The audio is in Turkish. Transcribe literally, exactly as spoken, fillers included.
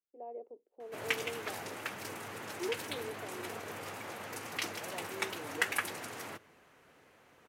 şeyler yapıp sonra evine mi bağlı? Nasıl bir insanlar?